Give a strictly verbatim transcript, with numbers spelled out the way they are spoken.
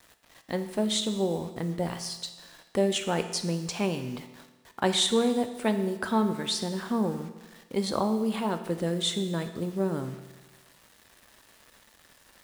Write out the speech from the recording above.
and first of all and best, those rights maintained. I swear that friendly converse and a home is all we have for those who nightly roam.